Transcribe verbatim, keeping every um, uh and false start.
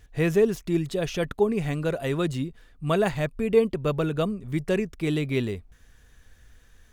Hazel स्टीलच्या षटकोनी हॅन्गरऐवजी मला हॅपीडेंट बबल गम वितरित केले गेले.